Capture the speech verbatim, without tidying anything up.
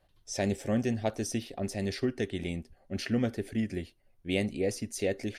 Seine Freundin hatte sich an seine Schulter gelehnt und schlummerte friedlich, während er sie zärtlich